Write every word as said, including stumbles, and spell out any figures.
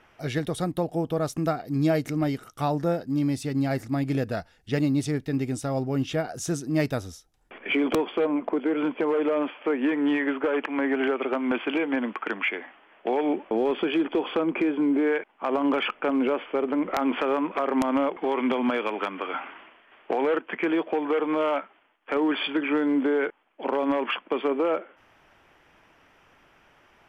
желтоқсан толқуы турасында не айтылмай қалды, немесе не айтылмай келеді, және не себептен деген сауал бойынша сіз не айтасыз? Желтоқсан көтерілісіне байланысты ең негізгі айтылмай келе жатырған мәселе менің пікірімше. Ол осы желтоқсан кезінде алаңға шыққан жастардың аңсаған арманы орындалмай қалғандығы. Олар тікелей қолдарына тәуелсіздік жөнінде ұран алып шықпаса да,